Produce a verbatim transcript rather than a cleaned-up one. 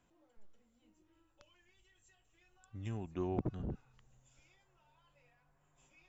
неудобно